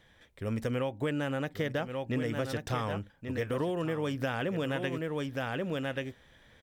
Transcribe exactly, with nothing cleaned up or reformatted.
Kilomita mirongo inana na kenda ni Naivasha town. Rugendo ruru ni rwa ithaa rimwe na ndagika